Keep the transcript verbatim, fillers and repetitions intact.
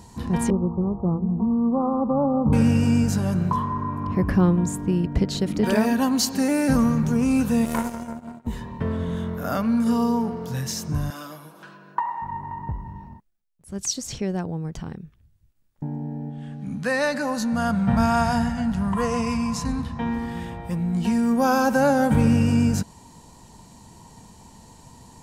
That's the original drum. Here comes the pitch shifted drum. I'm still breathing. I'm hopeless now. So let's just hear that one more time. There goes my mind racing, and you are the reason.